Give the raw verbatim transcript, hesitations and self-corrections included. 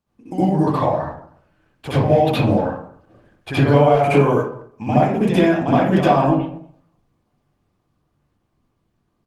Uber car to Baltimore to go after Mike McDonald, Mike McDonald